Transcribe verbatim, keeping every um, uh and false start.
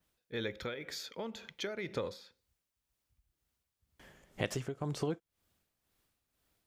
Elektra X und Jarritos. Herzlich willkommen zurück.